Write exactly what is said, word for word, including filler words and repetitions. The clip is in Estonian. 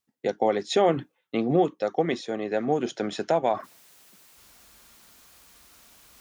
ja koalitsioon ning muuta komisjonide moodustamise tava.